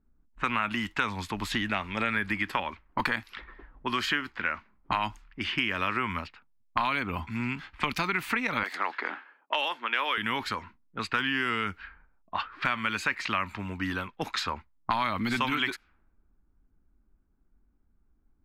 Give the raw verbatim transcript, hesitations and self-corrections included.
Den här liten som står på sidan, men den är digital. Okej. Okay. Och då tjuter det. Ja. I hela rummet. Ja, det är bra. Mm. Förut hade du flera väckarklockor. Ja, men det har jag ju nu också. Jag ställer ju ja, fem eller sex larm på mobilen också. Ja, ja, men det, du... Liksom...